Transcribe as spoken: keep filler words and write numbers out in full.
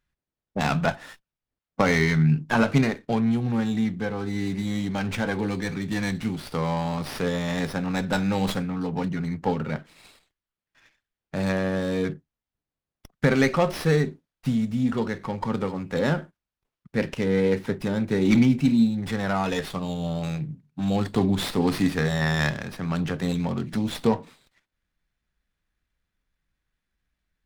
Eh, vabbè. Poi mh, alla fine ognuno è libero di, di mangiare quello che ritiene giusto, se, se non è dannoso e non lo vogliono imporre. Eh, per le cozze ti dico che concordo con te, perché effettivamente i mitili in generale sono molto gustosi se, se mangiati nel modo giusto.